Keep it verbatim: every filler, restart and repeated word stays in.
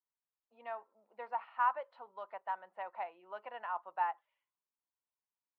you know, there's a habit to look at them and say, okay, you look at an alphabet,